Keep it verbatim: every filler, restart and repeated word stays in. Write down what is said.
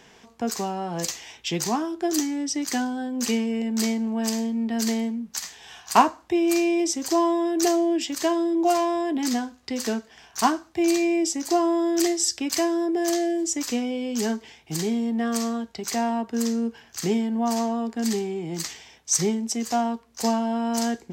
Bagwad, Jigwagamizigange min wendamin. Api ziguano jigangwan and octiguk. Api ziguanis gigamas zigayung. And in otigabu min wagamin. Since Bagwad